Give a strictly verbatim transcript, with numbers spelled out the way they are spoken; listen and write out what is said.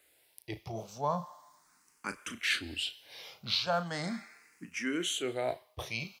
et pourvoit à toute chose. Jamais Dieu sera pris